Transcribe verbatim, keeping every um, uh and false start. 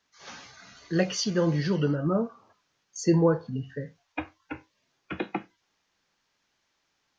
L'accident du jour de ma mort, c'est moi qui l'ai fait.